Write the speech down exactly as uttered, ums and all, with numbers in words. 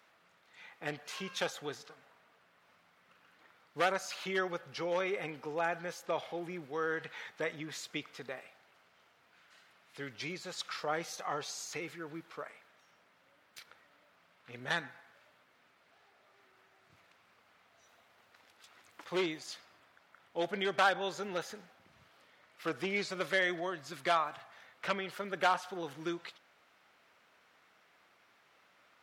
and teach us wisdom. Let us hear with joy and gladness the holy word that you speak today. Through Jesus Christ, our Savior, we pray. Amen. Please, open your Bibles and listen, for these are the very words of God, coming from the Gospel of Luke,